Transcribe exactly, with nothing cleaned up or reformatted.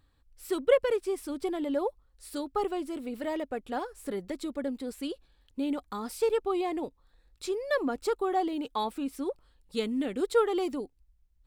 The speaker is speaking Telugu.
శుభ్రపరిచే సూచనలలో సూపర్వైజర్ వివరాల పట్ల శ్రద్ధ చూపడం చూసి నేను ఆశ్చర్యపోయాను. చిన్న మచ్చ కూడా లేని ఆఫీసు ఎన్నడూ చూడలేదు.